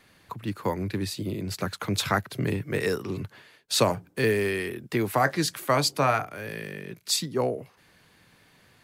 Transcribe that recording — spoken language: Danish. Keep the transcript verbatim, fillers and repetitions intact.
kunne blive konge, det vil sige en slags kontrakt med, med adelen. Så øh, det er jo faktisk først der øh, ti år